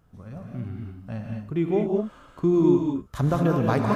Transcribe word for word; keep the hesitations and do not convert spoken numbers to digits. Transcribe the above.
거예요. 음. 네, 네. 그리고 그 담당자들 마이크